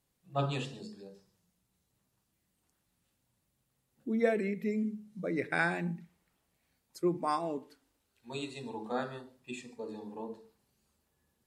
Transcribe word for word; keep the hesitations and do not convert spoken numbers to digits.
на внешний взгляд. We are eating by hand, through mouth. Мы едим руками, пищу кладем в рот.